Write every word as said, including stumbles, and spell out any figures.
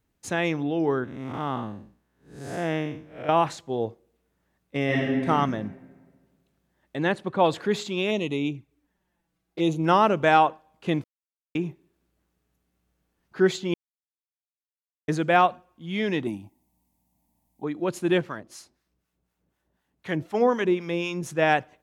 same Lord, um, same gospel in common. And that's because Christianity is not about conformity. Christianity is about unity. What's the difference? Conformity means that